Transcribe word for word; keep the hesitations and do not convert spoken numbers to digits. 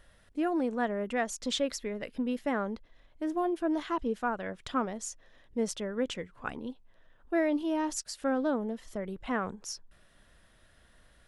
The only letter addressed to Shakespeare that can be found is one from the happy father of Thomas, Mister Richard Quiney, wherein he asks for a loan of thirty pounds.